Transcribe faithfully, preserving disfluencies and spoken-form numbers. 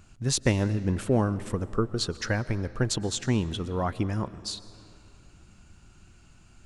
This band had been formed for the purpose of trapping the principal streams of the Rocky Mountains.